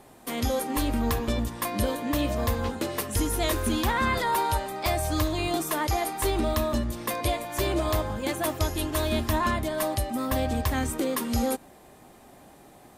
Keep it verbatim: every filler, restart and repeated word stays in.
Un autre niveau, l'autre niveau. Si c'est un petit allô, un sourire, soit des petits mots, des petits mots. Yes, I'm fucking going cadeau. Mauvais des castélios.